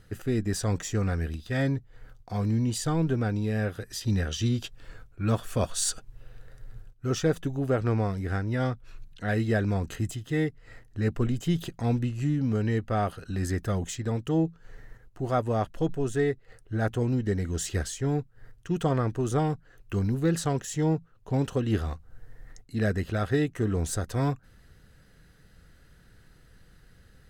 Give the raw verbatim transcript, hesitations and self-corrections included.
Effet des sanctions américaines en unissant de manière synergique leurs forces. Le chef du gouvernement iranien a également critiqué les politiques ambiguës menées par les États occidentaux pour avoir proposé la tenue des négociations tout en imposant de nouvelles sanctions contre l'Iran. Il a déclaré que l'on s'attend